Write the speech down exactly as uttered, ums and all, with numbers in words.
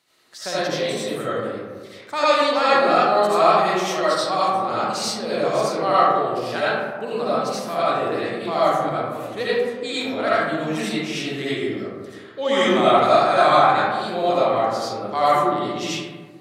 Kısaca sınıf örneği. Kalıplarla ortağı ve tişört altına isimleri hazır marka oluşan, bundan istifade ederek bir parfüm fikri ilk olarak bin dokuz yüz yetmiş yedide geliyor. O yıllarda Havana bir moda markasının parfümle ilişkin